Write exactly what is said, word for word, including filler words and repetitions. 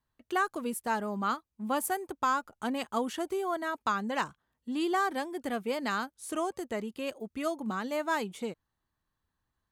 કેટલાક વિસ્તારોમાં, વસંત પાક અને ઔષધિઓના પાંદડા લીલા રંગદ્રવ્યના સ્રોત તરીકે ઉપયોગમાં લેવાય છે.